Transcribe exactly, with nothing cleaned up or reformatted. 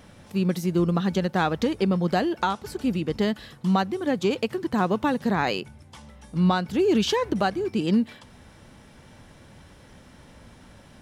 වීමට සිදු වුණු මහජනතාවට එම මුදල් ආපසු ගෙවීමට මධ්‍යම රජයේ එකඟතාව පළ කරයි. මන්ත්‍රී රිෂාඩ් බදියුදීන්